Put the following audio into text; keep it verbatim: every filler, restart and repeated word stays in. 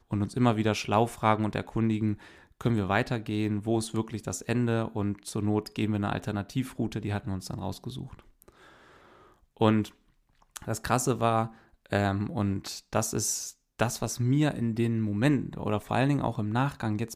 und uns immer wieder schlau fragen und erkundigen, können wir weitergehen, wo ist wirklich das Ende und zur Not gehen wir eine Alternativroute, die hatten wir uns dann rausgesucht. Und das Krasse war, ähm, und das ist das, was mir in den Momenten oder vor allen Dingen auch im Nachgang jetzt